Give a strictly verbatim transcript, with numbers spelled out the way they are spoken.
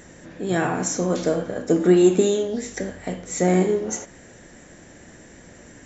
ya so the the the gradings the exams